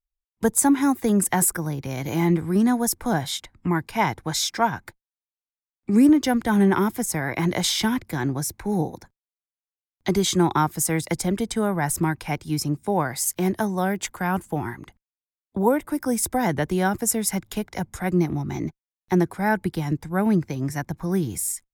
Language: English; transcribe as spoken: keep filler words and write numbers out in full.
But somehow things escalated and Rena was pushed, Marquette was struck. Rena jumped on an officer and a shotgun was pulled. Additional officers attempted to arrest Marquette using force and a large crowd formed. Word quickly spread that the officers had kicked a pregnant woman, and the crowd began throwing things at the police.